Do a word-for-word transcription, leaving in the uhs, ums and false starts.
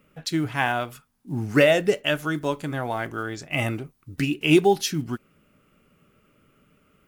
to have read every book in their libraries and be able to read